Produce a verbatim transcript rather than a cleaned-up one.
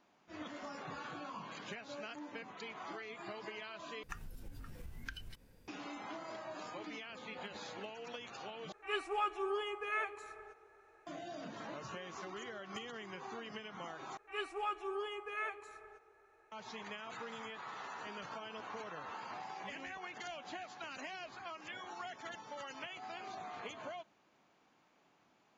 Chestnut fifty-three, Kobayashi. Kobayashi just slowly closing. This one's a remix! Okay, so we are nearing the three-minute mark. This one's a remix! Kobayashi now bringing it in the final quarter. And there we go. Chestnut has a new record for Nathan's. He broke